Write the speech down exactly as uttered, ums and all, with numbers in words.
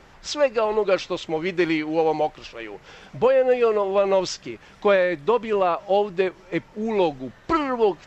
svega onoga što smo videli u ovom okršaju. Bojana Jovanovski, koja je dobila ovde ulogu prvog